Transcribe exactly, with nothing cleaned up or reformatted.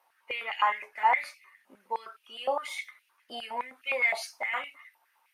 per altars votius i un pedestal